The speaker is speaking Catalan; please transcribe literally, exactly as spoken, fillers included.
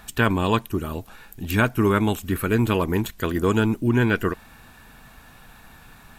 el sistema electoral ja trobem els diferents elements que li donen una naturalesa.